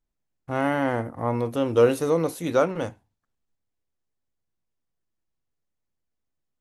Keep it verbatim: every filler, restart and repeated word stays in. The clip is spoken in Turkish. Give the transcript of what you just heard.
He, anladım. Dördüncü sezon nasıl, güzel mi?